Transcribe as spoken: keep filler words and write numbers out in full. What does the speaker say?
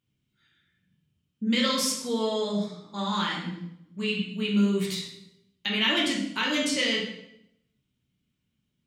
Middle school on, we we moved. I mean, I went to I went to